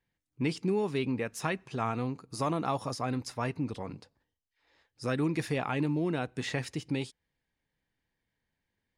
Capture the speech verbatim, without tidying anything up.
Nicht nur wegen der Zeitplanung, sondern auch aus einem zweiten Grund. Seit ungefähr einem Monat beschäftigt mich